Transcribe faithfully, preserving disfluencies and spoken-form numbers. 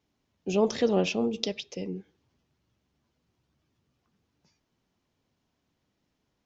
J'entrai dans la chambre du capitaine.